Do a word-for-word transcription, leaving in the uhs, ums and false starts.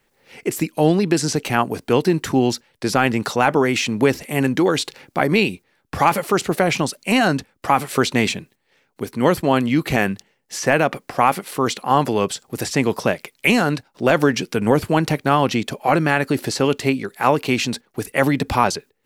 It's the only business account with built-in tools designed in collaboration with and endorsed by me, Profit First Professionals, and Profit First Nation. With North One, you can set up Profit First envelopes with a single click and leverage the North One technology to automatically facilitate your allocations with every deposit.